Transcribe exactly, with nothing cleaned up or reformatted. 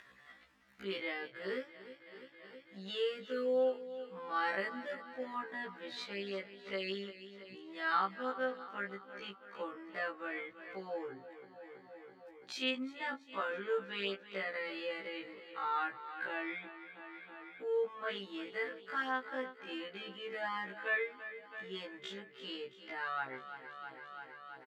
பிறகு ஏதோ மறந்து போன விஷயத்தை ஞாபகப்படுத்திக் கொண்டவள் போல் சின்ன பழுவேட்டரையரின் ஆட்கள் உம்மை எதற்காக தேடுகிறார்கள் என்று கேட்டாள்.